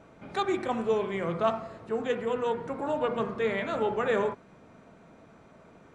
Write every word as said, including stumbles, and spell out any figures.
कभी कमज़ोर नहीं होता, क्योंकि जो लोग टुकड़ों पे बनते हैं ना वो बड़े हो